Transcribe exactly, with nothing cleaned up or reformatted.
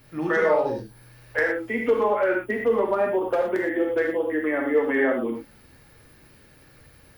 Lucha. Pero el título, el título más importante que yo tengo aquí, mi amigo Miriam Dulce.